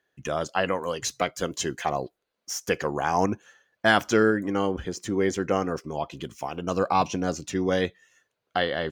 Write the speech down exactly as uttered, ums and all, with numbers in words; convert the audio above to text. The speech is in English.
he does. I don't really expect him to kind of stick around after, you know, his two ways are done, or if Milwaukee can find another option as a two way. I, I